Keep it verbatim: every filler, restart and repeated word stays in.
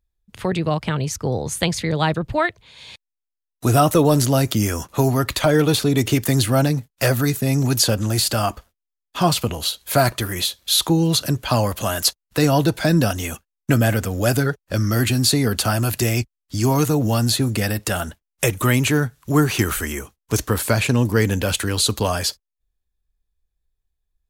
for Duval County Schools. Thanks for your live report. Without the ones like you, who work tirelessly to keep things running, everything would suddenly stop. Hospitals, factories, schools, and power plants, they all depend on you. No matter the weather, emergency, or time of day, you're the ones who get it done. At Grainger, we're here for you with professional-grade industrial supplies.